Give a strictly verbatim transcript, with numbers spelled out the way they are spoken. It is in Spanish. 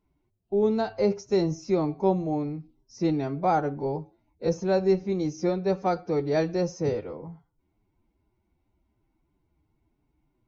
Una extensión común, sin embargo, es la definición de factorial de cero.